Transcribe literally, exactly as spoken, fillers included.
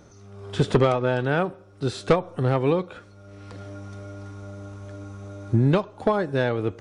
Just about there now. Just stop and have a look. Not quite there with the